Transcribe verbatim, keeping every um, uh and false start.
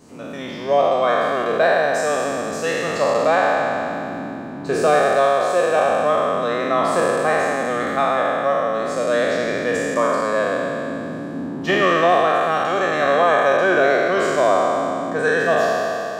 the right way to that. So the sequence of that to say that they'll set it up appropriately and they'll set the pacing of the recovery appropriately so they actually get the best boats with that. Generally, lightweights can't do it any other way. If they do, they get crucified because they're just not